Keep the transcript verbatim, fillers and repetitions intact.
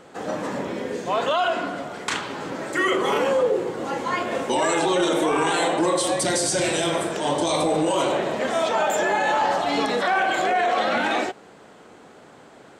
Bars loaded. Do it, Ryan. Bars loaded for Ryan Brooks from Texas A and M on platform one.